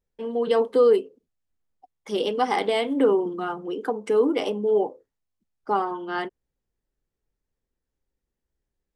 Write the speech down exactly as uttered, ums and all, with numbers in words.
em mua dâu tươi thì em có thể đến đường ờ, Nguyễn Công Trứ để em mua. Còn ờ,